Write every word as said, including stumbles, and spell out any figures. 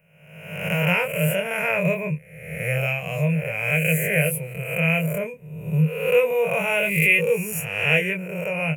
अहं रागस्य सूत्रार्थम् उत्तमोपहारं चेतुं साहाय्यं कृतवान्।